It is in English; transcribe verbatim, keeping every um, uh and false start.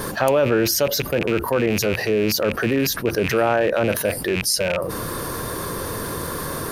However, subsequent recordings of his are produced with a dry, unaffected sound.